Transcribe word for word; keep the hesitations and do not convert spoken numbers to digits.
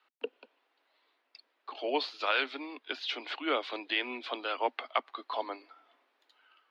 Groß Salven ist schon früher von denen von der Ropp abgekommen.